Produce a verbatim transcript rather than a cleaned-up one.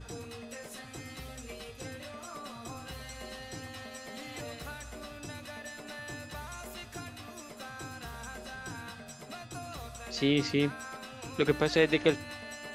Sí, sí. Lo que pasa es de que el